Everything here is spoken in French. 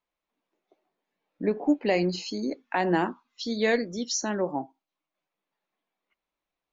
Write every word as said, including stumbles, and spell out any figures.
Le couple a une fille, Anna, filleule d'Yves Saint Laurent.